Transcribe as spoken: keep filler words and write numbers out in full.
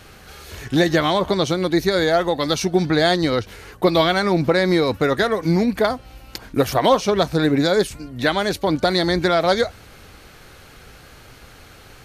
Le llamamos cuando son noticias de algo, cuando es su cumpleaños, cuando ganan un premio, pero claro, nunca los famosos, las celebridades, llaman espontáneamente a la radio